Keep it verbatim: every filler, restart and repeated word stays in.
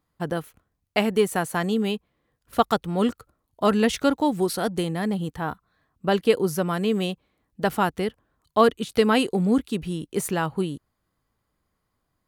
ہدف عہد ساسانی میں فقط ملک اور لشکر کو وسعت دینا نہیں تھا بلکہ اس زمانے میں دفاتر اور اجتماعی امور کی بھی اصلاح ہوئی ۔